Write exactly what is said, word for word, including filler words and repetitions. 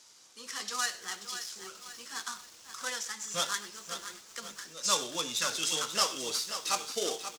你可能就会来不及出了。你可能啊亏了三四十趴，你就根本根本可能。那我问一下，就是说，那我他破